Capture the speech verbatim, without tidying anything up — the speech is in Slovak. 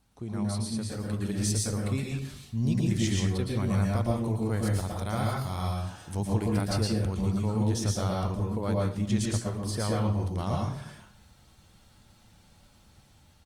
Na osemdesiate roky, deväťdesiate roky. Nikdy v živote by ma nenapadlo, koľko je v Tatrách a v okolí Tatier podnikov, kde sa dá produkovať dí džejská produkcia alebo hudba.